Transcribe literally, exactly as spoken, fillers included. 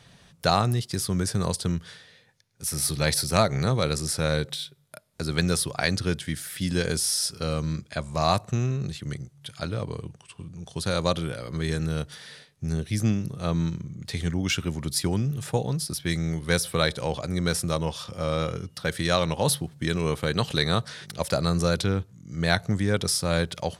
da nicht jetzt so ein bisschen aus dem, es ist so leicht zu sagen, ne? Weil das ist halt, also wenn das so eintritt, wie viele es ähm, erwarten, nicht unbedingt alle, aber ein Großteil erwartet, haben wir hier eine, eine riesen ähm, technologische Revolution vor uns. Deswegen wäre es vielleicht auch angemessen, da noch äh, drei, vier Jahre noch ausprobieren oder vielleicht noch länger. Auf der anderen Seite merken wir, dass halt auch